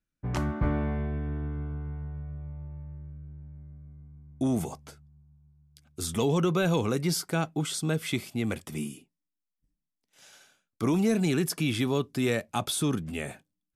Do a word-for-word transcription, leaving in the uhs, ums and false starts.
Úvod. Z dlouhodobého hlediska už jsme všichni mrtví. Průměrný lidský život je absurdně,